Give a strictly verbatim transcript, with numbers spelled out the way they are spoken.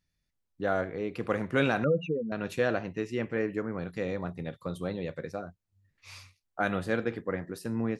Ya eh, que por ejemplo en la noche, en la noche a la gente siempre, yo me imagino que debe mantener con sueño y apresada. A no ser de que, por ejemplo, estén muy